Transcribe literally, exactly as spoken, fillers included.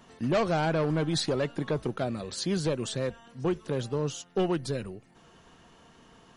Lloga ara una bici elèctrica trucant al sis zero set vuit tres dos u vuit zero.